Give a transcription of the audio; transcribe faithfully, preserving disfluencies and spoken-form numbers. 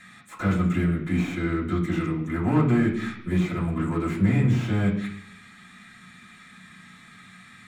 В каждом приеме пищи белки, жиры, углеводы, вечером углеводов меньше.